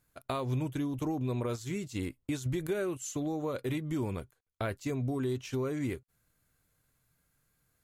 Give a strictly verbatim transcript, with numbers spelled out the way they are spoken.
о внутриутробном развитии избегают слова «ребенок», а тем более «человек».